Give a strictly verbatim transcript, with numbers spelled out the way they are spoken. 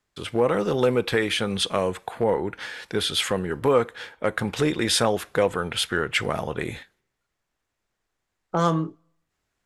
What are the limitations of, quote, this is from your book, a completely self-governed spirituality? Um,